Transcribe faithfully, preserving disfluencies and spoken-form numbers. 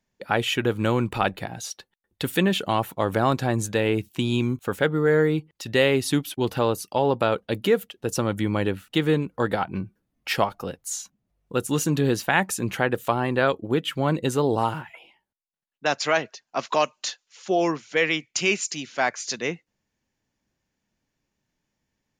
I Should Have Known podcast. To finish off our Valentine's Day theme for February, today Soups will tell us all about a gift that some of you might have given or gotten, chocolates. Let's listen to his facts and try to find out which one is a lie. That's right. I've got four very tasty facts today.